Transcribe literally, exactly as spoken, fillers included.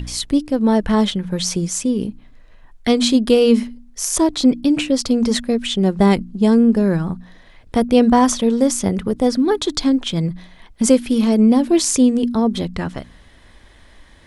speak of my passion for C C, and she gave such an interesting description of that young girl that the ambassador listened with as much attention as if he had never seen the object of it.